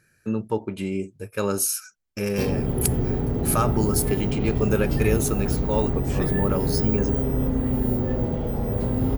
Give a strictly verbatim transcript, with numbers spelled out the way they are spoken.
um pouco de daquelas é, fábulas que a gente lia quando era criança na escola, com aquelas Sim. moralzinhas.